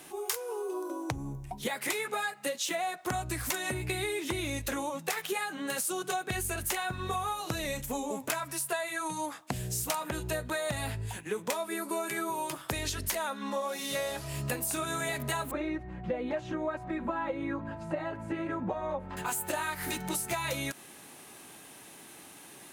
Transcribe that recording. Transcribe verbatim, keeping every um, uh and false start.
Як риба тече проти хвиль і вітру, так я несу тобі серцем молитву. В правді стаю, славлю тебе, любов'ю горю, ти життя моє. Танцюю, як Давид, де Єшуа співаю, в серці любов, а страх відпускаю.